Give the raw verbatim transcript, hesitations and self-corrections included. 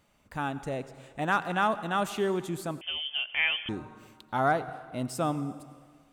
context, and I and I'll and I'll share with you some, all right, and some